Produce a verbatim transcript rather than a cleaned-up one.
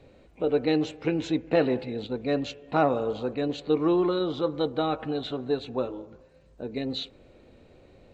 but against principalities, against powers, against the rulers of the darkness of this world, against